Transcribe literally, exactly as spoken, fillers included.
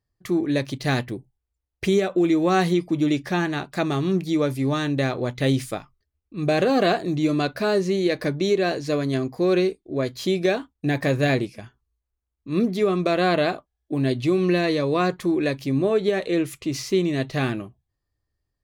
tu laki tatu. Pia uliwahi kujulikana kama mji wa viwanda wa taifa. Mbarara ndiyo makazi ya kabila za Wanyankore, Wachiga na kadhalika. Mji wa Mbarara una jumla ya watu laki moja elfu tisini na tano.